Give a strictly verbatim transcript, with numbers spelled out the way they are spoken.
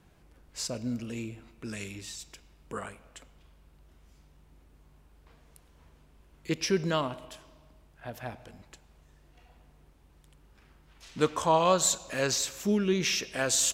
suddenly blazed bright. It should not have happened. The cause, as foolish as